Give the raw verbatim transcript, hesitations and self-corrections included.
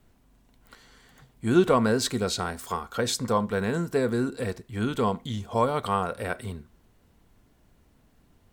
Jødedom adskiller sig fra kristendom blandt andet derved, at jødedom i højere grad er en